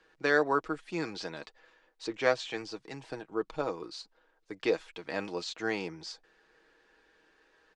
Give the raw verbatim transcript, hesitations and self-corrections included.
There were perfumes in it, suggestions of infinite repose, the gift of endless dreams.